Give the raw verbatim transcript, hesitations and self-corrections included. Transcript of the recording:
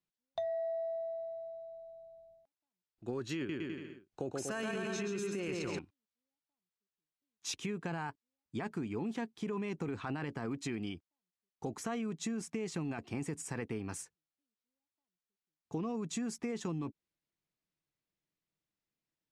ごじゅう国際宇宙ステーション。地球から約 よんひゃくキロメートル 離れた宇宙に国際宇宙ステーションが建設されています。この宇宙ステーションの